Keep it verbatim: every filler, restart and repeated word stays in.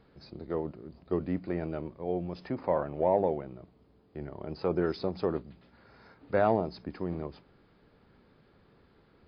to go go deeply in them, almost too far, and wallow in them, you know. And so there's some sort of balance between those